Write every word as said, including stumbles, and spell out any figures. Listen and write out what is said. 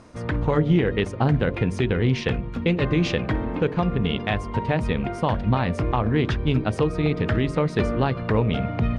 for a year is under consideration. In addition, the company adds potassium salt mines are rich in associated resources like bromine.